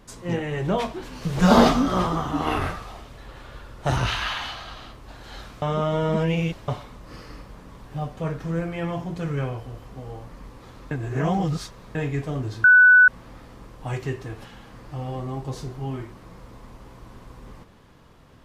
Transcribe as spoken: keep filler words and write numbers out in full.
せーの、ドーン。あー、やっぱりプレミアムホテルやわ、ここ。で、レラモンですね、行けたんですよ。空いてて。あー、なんかすごい。